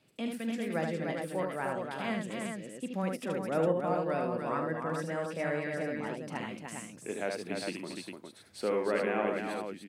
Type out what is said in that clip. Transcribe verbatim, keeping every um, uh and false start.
Infantry Regiment, Fort Riley, Kansas. He points to a row upon row of armored personnel carriers and light tanks. It has to be sequenced. So right now,